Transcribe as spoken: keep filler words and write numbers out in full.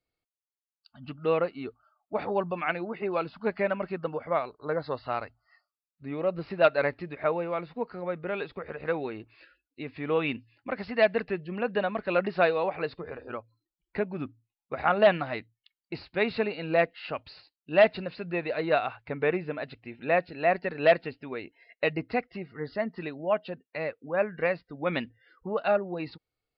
jubdhoore iyo wax walba macnii wixii waa laisku ka keenay markii dambe waxba laga soo saaray diyuuradda sidaad aragtid waxa weeye waa laisku kakabay biro la isku xirxiro weeye iyo filooyin marka sidaa darteed jumladana marka la dhisaayo waa wax la isku xirxiro ka gudub waxaan leenahay especially in large shops large nafsadeedii ayaa ah comparison adjective large larger largest way a detective recently watched a well dressed woman who always